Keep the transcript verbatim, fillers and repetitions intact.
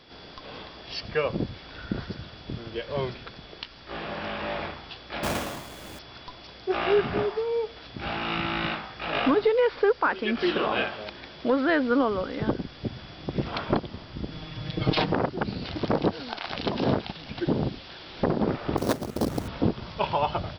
Just go. I'm gonna get owned.我觉得你手拔进去了，我是热热了的呀。